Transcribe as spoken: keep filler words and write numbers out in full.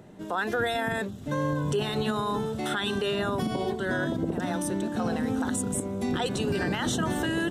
Bondurant, Daniel, Pinedale, Boulder, and I also do culinary classes. I do international food.